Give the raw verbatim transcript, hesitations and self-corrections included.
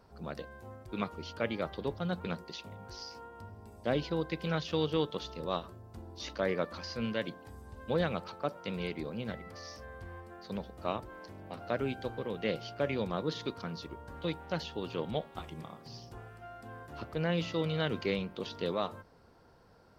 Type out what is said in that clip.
あくまでうまく光が届かなくなってしまいます。代表的な症状としては、視界が霞んだり、もやがかかって見えるようになります。その他、明るいところで光を眩しく感じるといった症状もあります。白内障になる原因としては、